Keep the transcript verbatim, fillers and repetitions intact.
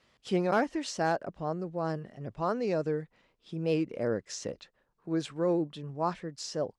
King Arthur sat upon the one, and upon the other he made Eric sit, who was robed in watered silk,